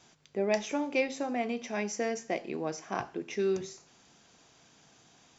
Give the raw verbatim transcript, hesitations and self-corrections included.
The restaurant gave so many choices that it was hard to choose